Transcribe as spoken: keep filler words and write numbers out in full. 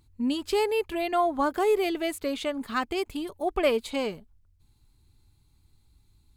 નીચેની ટ્રેનો Waghai railway station ખાતેથી ઉપડે છે.